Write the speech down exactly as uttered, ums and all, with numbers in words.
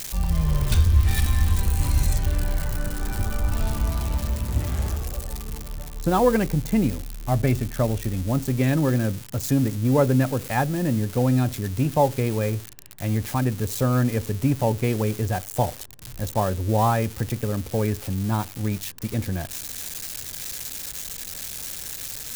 So now we're going to continue our basic troubleshooting. Once again, we're going to assume that you are the network admin and you're going out to your default gateway and you're trying to discern if the default gateway is at fault as far as why particular employees cannot reach the internet.